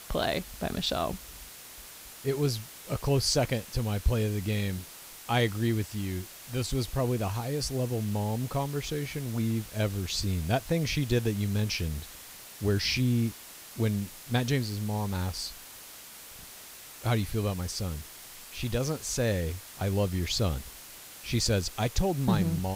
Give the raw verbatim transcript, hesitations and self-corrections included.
play by Michelle. It was a close second to my play of the game. I agree with you. This was probably the highest level mom conversation we've ever seen. That thing she did that you mentioned, where she, when Matt James's mom asks, how do you feel about my son? She doesn't say, I love your son. She says, I told my mm-hmm. mom